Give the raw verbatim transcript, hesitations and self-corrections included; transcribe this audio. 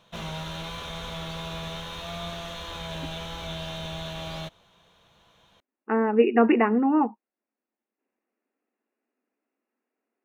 À, vị nó bị đắng đúng không?